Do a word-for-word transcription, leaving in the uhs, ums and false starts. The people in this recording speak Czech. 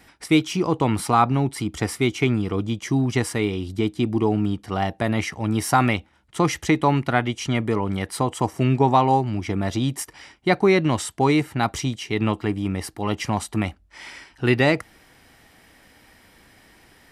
Svědčí o tom slábnoucí přesvědčení rodičů, že se jejich děti budou mít lépe než oni sami, což přitom tradičně bylo něco, co fungovalo, můžeme říct, jako jedno spojiv napříč jednotlivými společnostmi. Lidé,